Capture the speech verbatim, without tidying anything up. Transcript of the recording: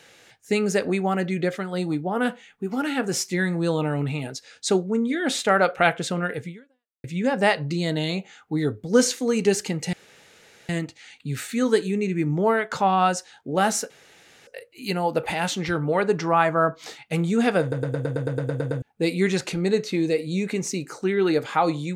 things that we want to do differently. We want to we want to have the steering wheel in our own hands. So when you're a startup practice owner, if you're if you have that D N A where you're blissfully discontent and you feel that you need to be more at cause, less, you know, the passenger, more the driver, and you have a that you're just committed to, that you can see clearly of how you